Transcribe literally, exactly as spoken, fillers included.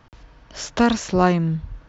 стар слайм